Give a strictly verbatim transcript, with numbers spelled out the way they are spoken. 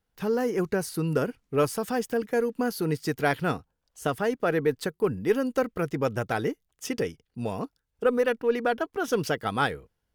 थललाई एउटा सुन्दर र सफा स्थलका रूपमा सुनिश्चित राख्न सफाई पर्यवेक्षकको निरन्तर प्रतिबद्धताले छिटै म र मेरा टोलीबाट प्रशंसा कमायो।